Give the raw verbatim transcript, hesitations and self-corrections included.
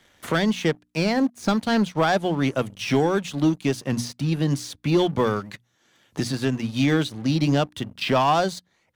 friendship, and sometimes rivalry of George Lucas and Steven Spielberg. This is in the years leading up to Jaws